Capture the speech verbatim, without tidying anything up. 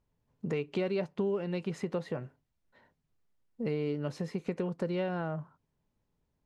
de qué harías tú en X situación. Eh, no sé si es que te gustaría